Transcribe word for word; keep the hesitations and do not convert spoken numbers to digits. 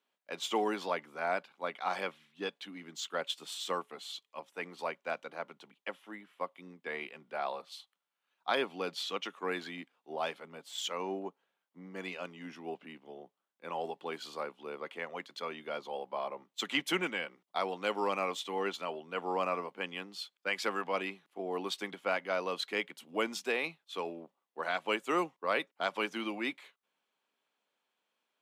And stories like that, like, I have yet to even scratch the surface of things like that that happen to me every fucking day in Dallas. I have led such a crazy life and met so many unusual people in all the places I've lived. I can't wait to tell you guys all about them. So keep tuning in. I will never run out of stories, and I will never run out of opinions. Thanks, everybody, for listening to Fat Guy Loves Cake. It's Wednesday, so we're halfway through, right? Halfway through the week.